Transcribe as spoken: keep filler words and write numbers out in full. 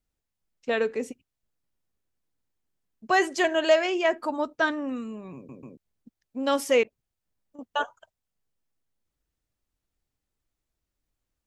Claro que sí. Pues yo no le veía como tan, no sé, tan-